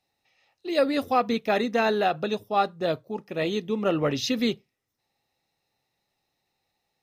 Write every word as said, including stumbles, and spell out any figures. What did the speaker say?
له یوې خوا بیکاري ده، له بلې خوا د کور کرایې دومره لوړې شوي